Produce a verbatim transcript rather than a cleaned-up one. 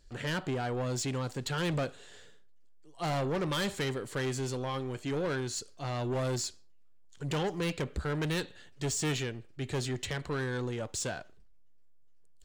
happy I was, you know, at the time. But uh, one of my favorite phrases, along with yours, uh, was, "Don't make a permanent decision because you're temporarily upset."